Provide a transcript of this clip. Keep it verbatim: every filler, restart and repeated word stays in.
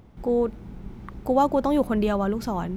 กูกูว่ากูต้องอยู่คนเดียวว่ะลูกศร